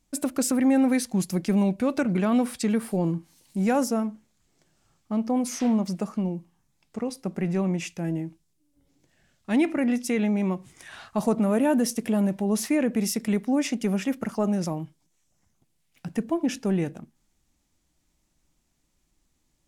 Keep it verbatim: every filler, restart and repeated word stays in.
Выставка современного искусства, кивнул Петр, глянув в телефон. Я за. Антон шумно вздохнул. Просто предел мечтаний. Они пролетели мимо охотного ряда, стеклянной полусферы, пересекли площадь и вошли в прохладный зал. А ты помнишь то лето?